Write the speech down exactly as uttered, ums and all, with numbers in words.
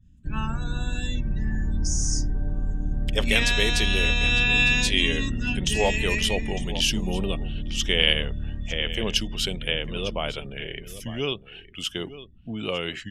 Jeg vil gerne tilbage til, jeg vil gerne tilbage til, til den store opgave, du står på med de syv måneder. Du skal have femogtyve procent af medarbejderne fyret. Du skal ud og